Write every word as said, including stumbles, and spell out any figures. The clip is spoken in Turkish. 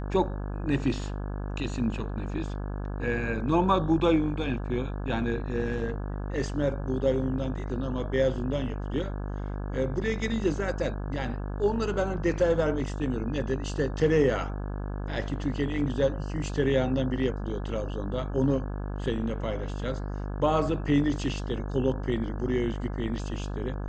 Çok nefis. Kesin çok nefis. Ee, normal buğday unundan yapıyor. Yani e, esmer buğday unundan değil de normal beyaz undan yapılıyor. Ee, buraya gelince zaten yani onları ben hani detay vermek istemiyorum. Neden? İşte tereyağı. Belki Türkiye'nin en güzel iki üç tereyağından biri yapılıyor Trabzon'da. Onu seninle paylaşacağız. Bazı peynir çeşitleri, kolot peyniri, buraya özgü peynir çeşitleri.